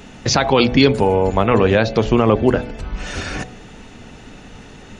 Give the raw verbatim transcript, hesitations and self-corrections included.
Saco el tiempo, Manolo, ya esto es una locura.